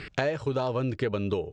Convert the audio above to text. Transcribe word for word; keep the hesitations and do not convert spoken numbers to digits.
اے خداوند کے بندو!